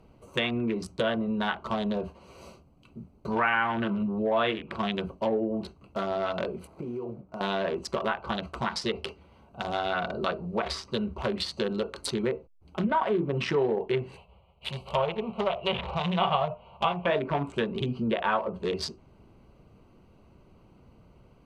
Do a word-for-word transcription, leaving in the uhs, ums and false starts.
thing is done in that kind of brown and white kind of old uh, feel. Uh, it's got that kind of classic uh, like Western poster look to it. I'm not even sure if she's tied him correctly. I'm not. I'm fairly confident he can get out of this.